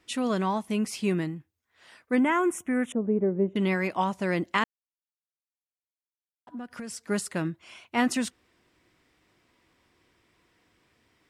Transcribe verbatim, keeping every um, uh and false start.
spiritual and all things human. Renowned spiritual leader, visionary, author, and Chris Griscom answers